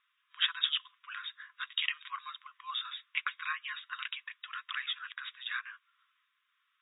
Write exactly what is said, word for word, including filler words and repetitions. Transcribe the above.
Muchas de sus cúpulas adquieren formas bulbosas extrañas a la arquitectura tradicional castellana.